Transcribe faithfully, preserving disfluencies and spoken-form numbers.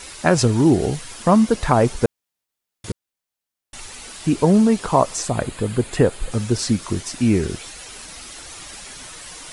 as a rule, from the type that he only caught sight of the tip of the secret's ears.